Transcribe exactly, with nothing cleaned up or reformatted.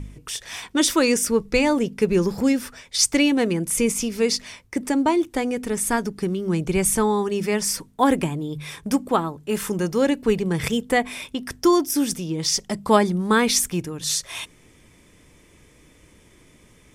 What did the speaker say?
mas foi a sua pele e cabelo ruivo, extremamente sensíveis, que também lhe tenha traçado o caminho em direção ao universo Organi, do qual é fundadora com a irmã Rita e que todos os dias acolhe mais seguidores.